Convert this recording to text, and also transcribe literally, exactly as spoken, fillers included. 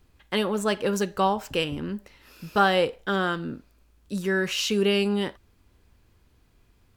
And it was like, it was a golf game, but um, you're shooting